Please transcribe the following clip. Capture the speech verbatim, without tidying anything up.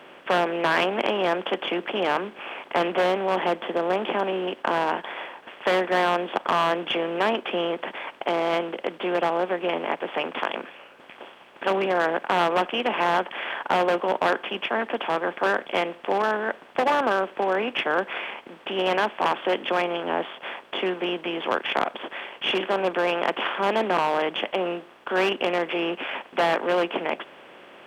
from nine a.m. to two p.m., and then we'll head to the Linn County uh, Fairgrounds on June nineteenth and do it all over again at the same time. So we are uh, lucky to have a local art teacher and photographer and for, former four H-er, Deanna Fawcett, joining us to lead these workshops. She's going to bring a ton of knowledge and great energy that really connects